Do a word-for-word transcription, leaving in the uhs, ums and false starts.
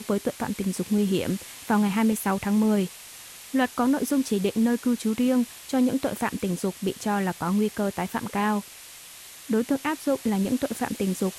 với tội phạm tình dục nguy hiểm vào ngày hai mươi sáu tháng mười. Luật có nội dung chỉ định nơi cư trú riêng cho những tội phạm tình dục bị cho là có nguy cơ tái phạm cao. Đối tượng áp dụng là những tội phạm tình dục